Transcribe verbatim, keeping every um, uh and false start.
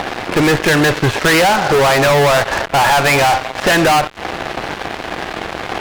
to Mister and Missus Freya, who I know are uh, having a send-off